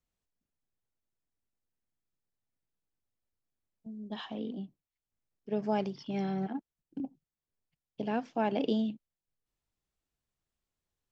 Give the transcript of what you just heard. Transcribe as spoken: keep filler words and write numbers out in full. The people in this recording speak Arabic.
ده حقيقي. برافو عليك يا. العفو على ايه؟